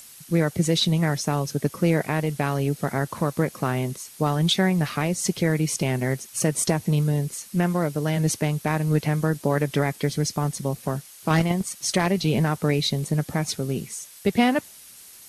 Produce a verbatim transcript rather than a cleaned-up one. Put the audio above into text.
We are positioning ourselves with a clear added value for our corporate clients while ensuring the highest security standards, said Stephanie Muntz, member of the Landesbank Baden-Württemberg Board of Directors responsible for finance, strategy and operations in a press release. B P A N